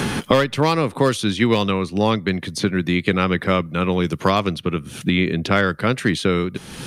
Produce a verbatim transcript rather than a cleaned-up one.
All right, Toronto, of course, as you well know, has long been considered the economic hub, not only of the province, but of the entire country. So